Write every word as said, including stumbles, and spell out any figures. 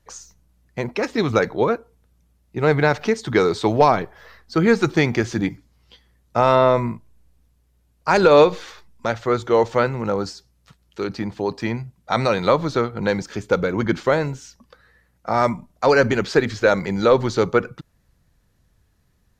And Cassidy was like, what? You don't even have kids together, so why? So here's the thing, Cassidy. Um, I love my first girlfriend when I was thirteen, fourteen. I'm not in love with her. Her name is Christabel. We're good friends. Um, I would have been upset if you said I'm in love with her, but